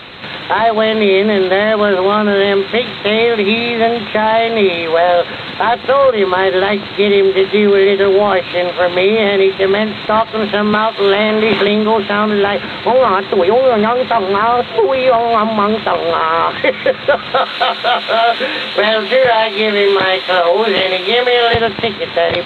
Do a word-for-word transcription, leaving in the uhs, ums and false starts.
I went in, and there was one of them pigtailed heathen Chinese. Well, I told him I'd like to get him to do a little washing for me, and he commenced talking some outlandish lingo, sounded like, oh, I do you young tongue, I do you among tongue. Well, sure, I give him my clothes, and he gave me a little ticket that he